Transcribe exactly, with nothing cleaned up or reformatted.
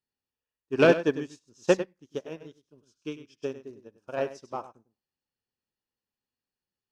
Die Leute müssten sämtliche Einrichtungsgegenstände in den frei zu machen.